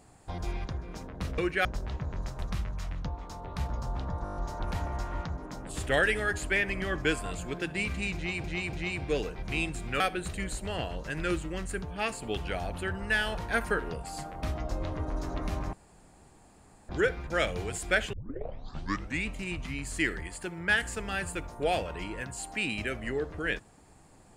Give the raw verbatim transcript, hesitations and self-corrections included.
Oja. Starting or expanding your business with the D T G G G bullet means no job is too small, and those once impossible jobs are now effortless. Grip Pro especially the D T G series to maximize the quality and speed of your print.